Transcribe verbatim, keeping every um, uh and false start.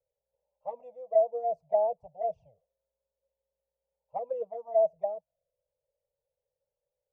How many of you have ever asked God to bless you? How many have ever asked God